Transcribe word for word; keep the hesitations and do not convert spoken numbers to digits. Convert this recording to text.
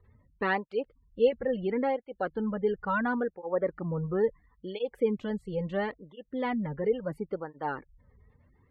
பான்டிக் April இரண்டாயிரத்தி பத்தொன்பதில் காணாமல் போவதற்கு முன்பு லேக்ஸ் என்ட்ரன்ஸ் என்ற கிப்லேண்ட் நகரில் வசித்து வந்தார்.